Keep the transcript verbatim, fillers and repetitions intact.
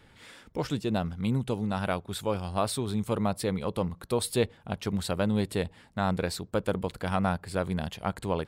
Pošlite nám minútovú nahrávku svojho hlasu s informáciami o tom, kto ste a čomu sa venujete na adresu peter bodka hanák zavináč aktuality bodka es ká.